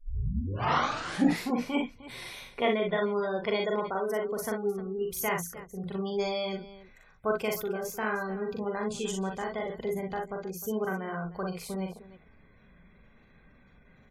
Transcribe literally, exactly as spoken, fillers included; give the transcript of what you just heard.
Că ne dăm, că ne dăm o pauză, adică o să-mi lipsească. Pentru mine podcastul ăsta în ultimul an și jumătate a reprezentat poate singura mea conexiune cu